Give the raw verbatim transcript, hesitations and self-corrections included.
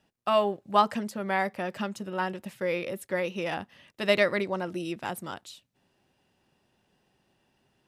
oh, welcome to America, come to the land of the free, it's great here, but they don't really want to leave as much.